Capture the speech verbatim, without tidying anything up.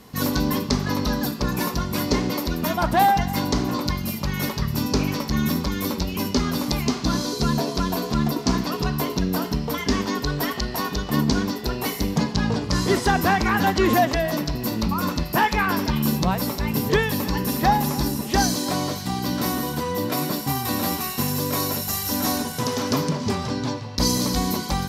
Isso é pegada de G G. Pegada. Vai. G G G.